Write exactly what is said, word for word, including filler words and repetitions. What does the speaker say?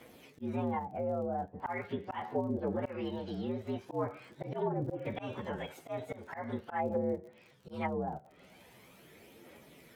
using uh, aerial uh, photography platforms or whatever you need to use these for, but don't want to break the bank with those expensive carbon fiber, you know, uh,